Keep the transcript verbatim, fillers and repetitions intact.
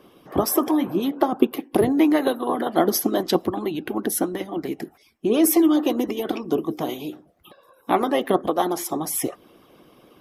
ప్రస్తుతం ఈ topic trending గా కూడా నడుస్తుందని చెప్పడంలో ఎటువంటి సందేహం లేదు. ఏ సినిమాకి ఎన్ని థియేటర్లు దొరుకుతాయి అన్నదే ఇక్కడ ప్రధాన సమస్య.